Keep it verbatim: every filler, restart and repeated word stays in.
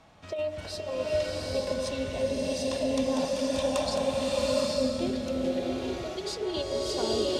think so. You can see enemies coming out from the other side. What did this mean inside?